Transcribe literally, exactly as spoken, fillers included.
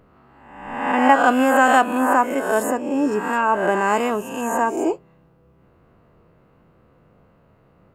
अंडा कम या ज़्यादा अपने हिसाब से कर सकते हैं, जितना आप बना रहे हैं उसके हिसाब से।